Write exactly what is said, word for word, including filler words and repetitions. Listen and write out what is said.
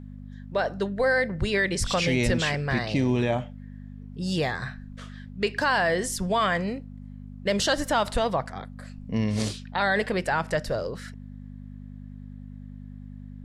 But the word weird is coming Strange, to my mind. Peculiar. Yeah. Because, one, them shut it off twelve o'clock. Mm-hmm. Or a little bit after twelve.